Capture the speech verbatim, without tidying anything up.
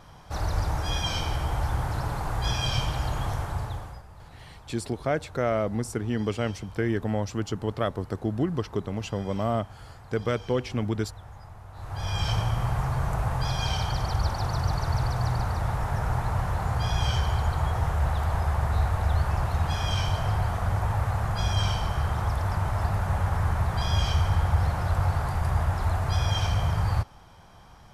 Чи слухачка, ми з Сергієм бажаємо, щоб ти якомога швидше потрапив в таку бульбашку, тому що вона тебе точно буде...